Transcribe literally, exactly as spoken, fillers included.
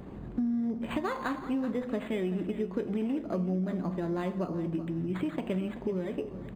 Mm, have I asked you this question already? If you could relive a moment of your life, what would it be? You say secondary school, right?